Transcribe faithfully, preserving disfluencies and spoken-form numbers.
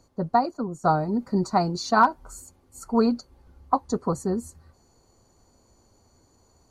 The basal zone contains sharks, squid, octopuses,